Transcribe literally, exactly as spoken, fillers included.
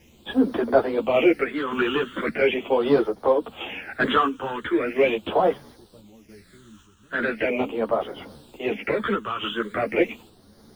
did nothing about it, but he only lived for thirty-four years as Pope, and John Paul the Second has read it twice and has done nothing about it. He has spoken about it in public,